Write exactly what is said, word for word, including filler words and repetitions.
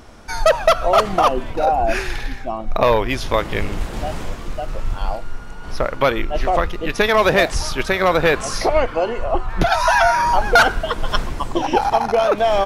Oh my god, he's gone. Oh, he's fucking. That's, that's a ow. Sorry, buddy. That's you're fucking. You're taking all the hits. You're taking all the hits. Come on, buddy. Oh. I'm gone. I'm gone now.